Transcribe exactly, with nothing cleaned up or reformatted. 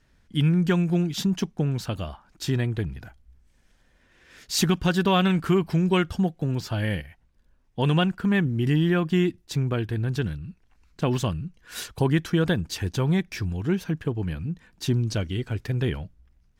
인경궁 신축공사가 진행됩니다. 시급하지도 않은 그 궁궐 토목공사에 어느 만큼의 밀력이 징발됐는지는 자 우선 거기 투여된 재정의 규모를 살펴보면 짐작이 갈 텐데요.